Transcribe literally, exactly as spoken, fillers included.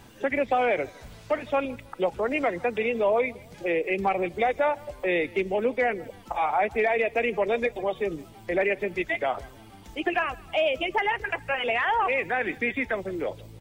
Yo quiero saber cuáles son los problemas que están teniendo hoy eh, en Mar del Plata eh, que involucran a, a este área tan importante como es el, el área científica. Disculpa, eh, ¿quieres hablar con nuestro delegado? Sí, dale, sí, sí, estamos en vivo.